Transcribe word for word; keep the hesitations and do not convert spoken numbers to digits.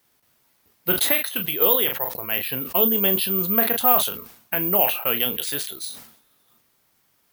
The text of the earlier proclamation only mentions Meketaten, and not her younger sisters.